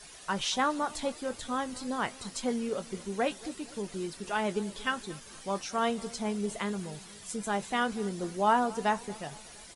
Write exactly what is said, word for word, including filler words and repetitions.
I shall not take your time tonight to tell you of the great difficulties which I have encountered while trying to tame this animal, since I found him in the wilds of Africa.